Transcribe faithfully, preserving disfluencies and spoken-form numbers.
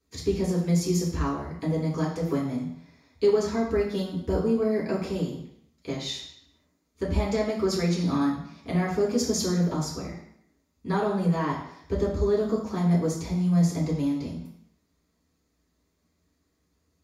because of misuse of power and the neglect of women. It was heartbreaking, but we were okay-ish. The pandemic was raging on, and our focus was sort of elsewhere. Not only that, but the political climate was tenuous and demanding.